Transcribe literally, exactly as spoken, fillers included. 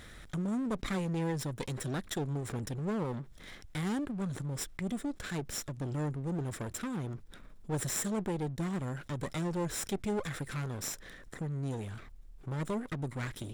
Among the pioneers of the intellectual movement in Rome, and one of the most beautiful types of the learned women of her time, was the celebrated daughter of the elder Scipio Africanus, Cornelia, mother of the Gracchi.